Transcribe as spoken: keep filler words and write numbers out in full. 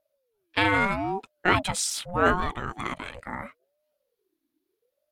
and I just swallowed all that anger.